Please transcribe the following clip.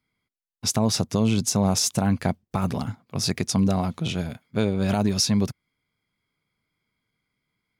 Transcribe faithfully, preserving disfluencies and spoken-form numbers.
stalo sa to, že celá stránka padla. Proste keď som dal akože w w w bodka radio sedem bodka